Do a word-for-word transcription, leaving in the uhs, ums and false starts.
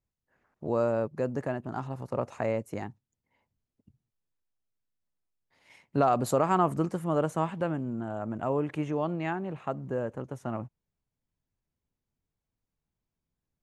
وبجد كانت من احلى فترات حياتي يعني. لا بصراحة انا فضلت في مدرسة واحدة من من اول كي جي واحد يعني لحد تالتة ثانوي.